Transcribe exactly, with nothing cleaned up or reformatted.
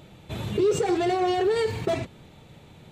diesel விலை உயர்வு